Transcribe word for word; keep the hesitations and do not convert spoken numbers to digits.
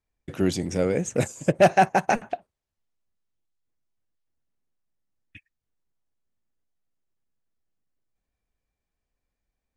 Cruising, ¿sabes?